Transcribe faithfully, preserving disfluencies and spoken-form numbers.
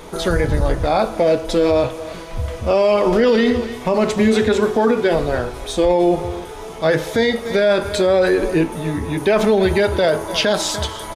or anything like that, but uh, uh, really how much music is recorded down there. So I think that uh, it, it, you, you definitely get that chest